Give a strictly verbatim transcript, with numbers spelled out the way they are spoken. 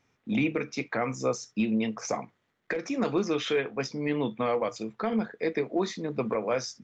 Liberty Kansas Evening Sun. Картина, вызвавшая восьмиминутную овацию в Каннах, этой осенью добралась